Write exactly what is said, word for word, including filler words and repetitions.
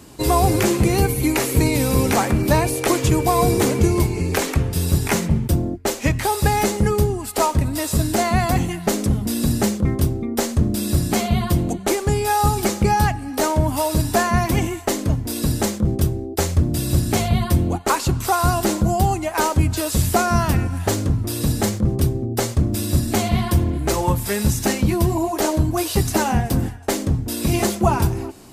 If you feel like that's what you want to do, here come bad news, talking this and that. Yeah. Well, give me all you got and don't hold it back. Yeah. Well, I should probably warn you, I'll be just fine. Yeah. No offense to you, don't waste your time. Here's why.